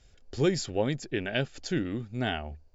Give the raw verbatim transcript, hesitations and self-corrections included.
Place white in F two now.